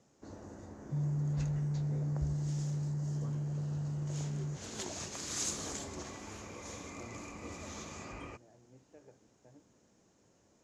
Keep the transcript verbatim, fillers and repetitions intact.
يعني مش شغل الفهم